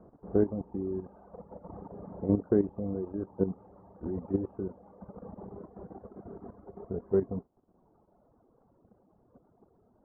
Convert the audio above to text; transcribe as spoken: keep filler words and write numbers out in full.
frequency is increasing, resistance reduces the frequency.